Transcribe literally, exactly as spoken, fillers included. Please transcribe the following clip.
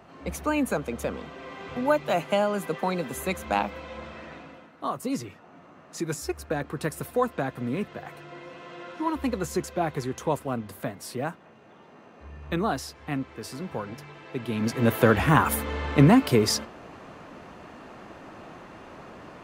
Explain something to me. What the hell is the point of the six-back? Oh, it's easy. See, the six-back protects the fourth back from the eighth back. You want to think of the six-back as your twelfth line of defense, yeah? Unless, and this is important, the game's in the third half. In that case,